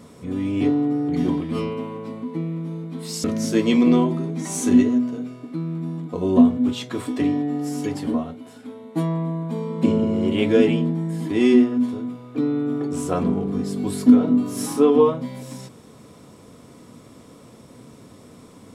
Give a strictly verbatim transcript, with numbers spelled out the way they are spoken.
и люблю. В сердце немного света, лампочка в тридцать ватт. Перегорит это, за новой спускаться в ад.